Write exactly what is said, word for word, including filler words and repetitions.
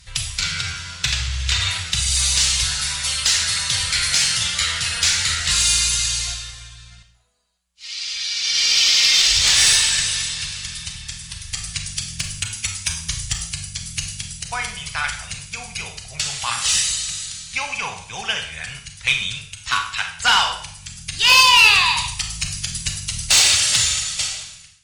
欢迎您搭乘悠悠空中巴士，悠悠游乐园陪您啪啪造。